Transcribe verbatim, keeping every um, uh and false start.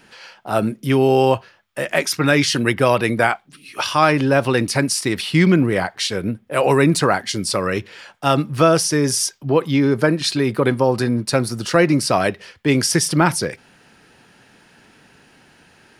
Um, your explanation regarding that high level intensity of human reaction or interaction, sorry, um, versus what you eventually got involved in in terms of the trading side being systematic.